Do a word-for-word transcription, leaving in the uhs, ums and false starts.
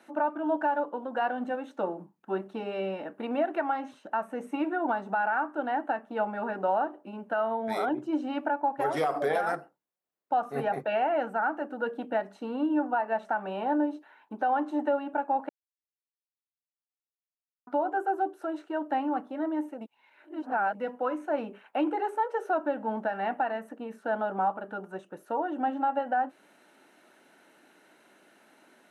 o próprio lugar, o lugar onde eu estou, porque primeiro que é mais acessível, mais barato, né? Tá aqui ao meu redor, então Sim. antes de ir para qualquer Pode outro ir a lugar, pé, né? Posso ir a pé, exato, é tudo aqui pertinho, vai gastar menos. Então, antes de eu ir para qualquer... Todas as opções que eu tenho aqui na minha cidade, já depois sair. É interessante a sua pergunta, né? Parece que isso é normal para todas as pessoas, mas, na verdade...